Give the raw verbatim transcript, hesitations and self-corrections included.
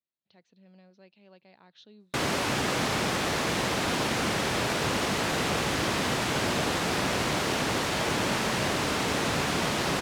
texted him and I was like, hey, like I actually